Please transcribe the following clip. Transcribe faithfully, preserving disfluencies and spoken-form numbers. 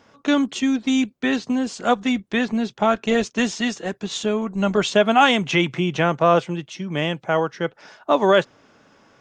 Welcome to the Business of the Business podcast. This is episode number seven. I am J P, John Paz, from the two-man power trip of Arrest